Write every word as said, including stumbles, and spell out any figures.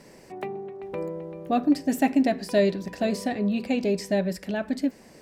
Welcome to the second episode of the Closer and U K Data Service Collaborative.